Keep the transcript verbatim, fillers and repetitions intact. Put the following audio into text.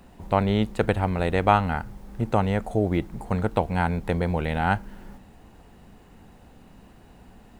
ตอนนี้จะไปทำอะไรได้บ้างอ่ะนี่ตอนนี้โควิดคนก็ตกงานเต็มไปหมดเลยนะ